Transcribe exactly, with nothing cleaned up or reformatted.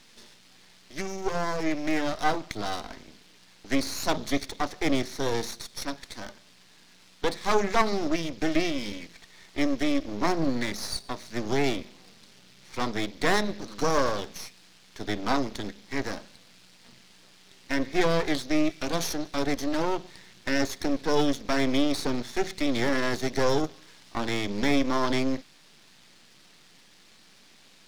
You are a mere outline, the subject of any first chapter. But how long we believed in the oneness of the way, from the damp gorge to the mountain heather. And here is the Russian original as composed by me some fifteen years ago on a May morning.